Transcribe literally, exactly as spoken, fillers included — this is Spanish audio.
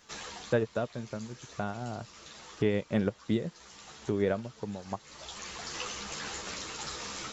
O sea, yo estaba pensando quizás que en los pies tuviéramos como más.